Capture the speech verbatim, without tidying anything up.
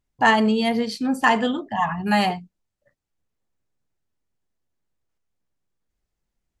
Pani, a gente não sai do lugar, né?